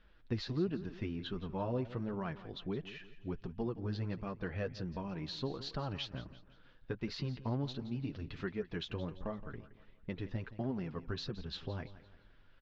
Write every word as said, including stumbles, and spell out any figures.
They saluted the thieves with a volley from their rifles, which, with the bullet whizzing about their heads and bodies, so astonished them that they seemed almost immediately to forget their stolen property, and to think only of a precipitous flight.